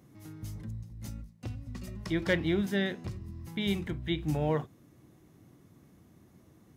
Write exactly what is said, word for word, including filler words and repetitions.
You can use a pin to prick more